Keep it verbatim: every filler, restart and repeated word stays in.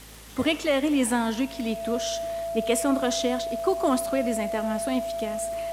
pour éclairer les enjeux qui les touchent, les questions de recherche et co-construire des interventions efficaces.